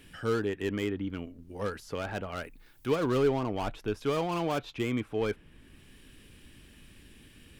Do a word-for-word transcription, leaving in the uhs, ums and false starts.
heard it, it made it even worse. So I had to, all right, do I really want to watch this? Do I want to watch Jamie Foy